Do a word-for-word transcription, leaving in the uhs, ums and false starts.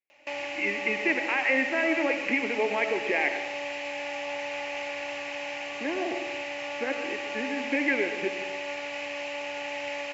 It, it's different. I, and it's not even like people say, well, Michael Jackson. No. It's not, it's, this is bigger than...